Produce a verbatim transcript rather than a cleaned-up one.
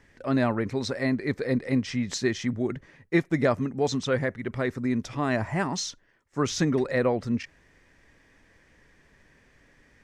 on our rentals, and if and, and she says she would, if the government wasn't so happy to pay for the entire house for a single adult and